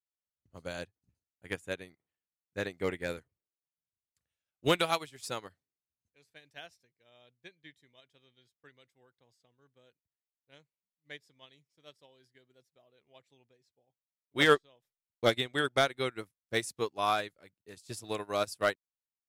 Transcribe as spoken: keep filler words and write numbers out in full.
My bad. I guess that didn't that didn't go together. Wendell, how was your summer? It was fantastic. Uh, didn't do too much other than just pretty much worked all summer, but you know, made some money, so that's always good. But that's about it. Watch a little baseball. We are well again. We're about to go to Facebook Live. It's just a little rust right